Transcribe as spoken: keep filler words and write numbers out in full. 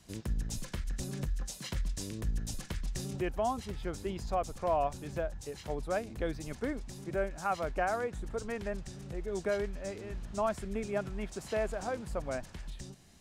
The advantage of these type of craft is that it holds weight, it goes in your boot. If you don't have a garage to put them in, then it will go in, in nice and neatly underneath the stairs at home somewhere.